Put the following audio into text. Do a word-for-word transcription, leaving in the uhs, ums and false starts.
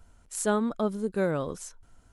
Some of the girls.